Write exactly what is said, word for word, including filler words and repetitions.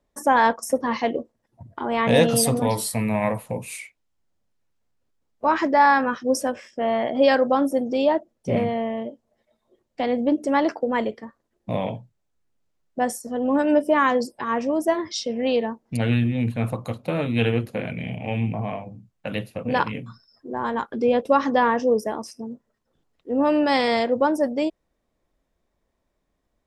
حاسة قصتها حلو، او ايه يعني لما قصتها ش- اصلا؟ ما اعرفهاش. واحدة محبوسة في، هي روبانزل ديت مم. آه، كانت بنت ملك وملكة. اه. بس فالمهم في عج- عجوزة شريرة. يعني يمكن فكرتها جلبتها يعني امها خالتها لا باين. لا لا، ديت واحدة عجوزة أصلا. المهم آه، روبانزل دي